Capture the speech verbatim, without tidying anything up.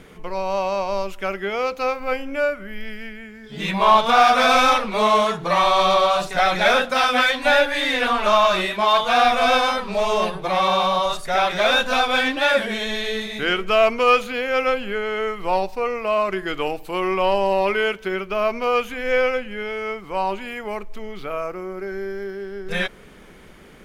Braskergöte Weinevir. I mater mot braskergöte Weinevir. I mater mot braskergöte Weinevir. Ter dames je wat verlarig doch verlaler. Ter dames je was i wordt toezarere.